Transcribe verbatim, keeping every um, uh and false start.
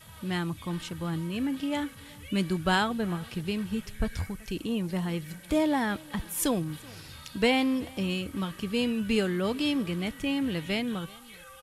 מהמקום שבו אני מגיעה, מדובר במרכיבים התפתחותיים, וההבדל העצום בין אה, מרכיבים ביולוגיים, גנטיים, לבין מרכיבים